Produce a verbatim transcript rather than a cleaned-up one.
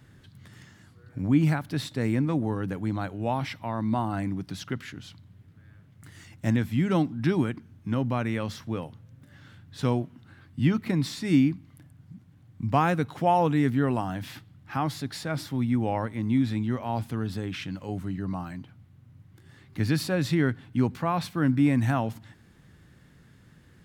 We have to stay in the Word that we might wash our mind with the Scriptures. And if you don't do it, nobody else will. So you can see by the quality of your life how successful you are in using your authorization over your mind. Because it says here, you'll prosper and be in health